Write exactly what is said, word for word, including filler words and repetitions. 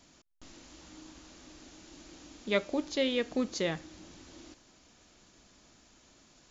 якутия якутия